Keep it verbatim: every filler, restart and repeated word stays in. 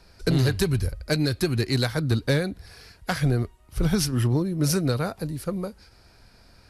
انها تبدا انها تبدا الى حد الان. احنا في الحزب الجمهوري مازلنا نرى اللي فما